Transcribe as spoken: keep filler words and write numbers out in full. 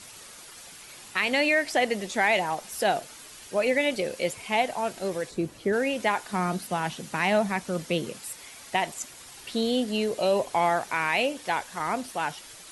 I know you're excited to try it out. So what you're going to do is head on over to puori.com slash biohacker babes. That's P U O R I dot com slash